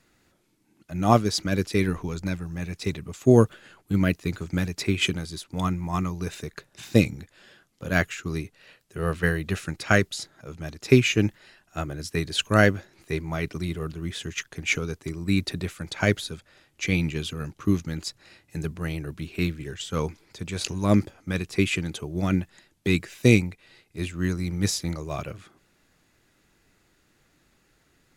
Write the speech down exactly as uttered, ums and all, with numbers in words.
a novice meditator who has never meditated before, we might think of meditation as this one monolithic thing. But actually, there are very different types of meditation. Um, and as they describe, they might lead, or the research can show that they lead to different types of changes or improvements in the brain or behavior. So to just lump meditation into one big thing is really missing a lot of